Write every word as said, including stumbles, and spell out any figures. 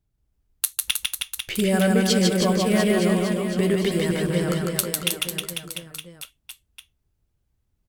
Pyera abicel pok ki aryo bedo pyera adek.